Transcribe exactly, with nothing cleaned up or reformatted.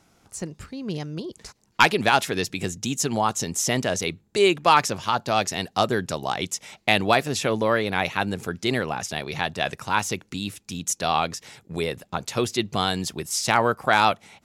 And premium meat. I can vouch for this because Dietz and Watson sent us a big box of hot dogs and other delights. And wife of the show, Lori, and I had them for dinner last night. We had uh, the classic beef Dietz dogs with uh, toasted buns with sauerkraut